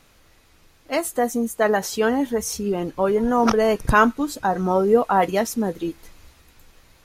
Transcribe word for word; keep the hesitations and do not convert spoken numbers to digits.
Estas instalaciones reciben hoy el nombre de Campus Harmodio Arias Madrid.